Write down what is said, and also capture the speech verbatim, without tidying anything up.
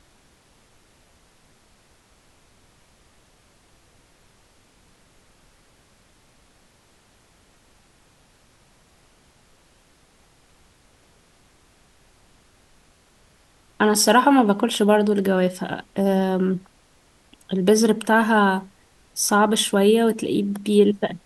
انا الصراحة ما باكلش برضو الجوافة. أم، البذر بتاعها صعب شوية وتلاقيه بيلزق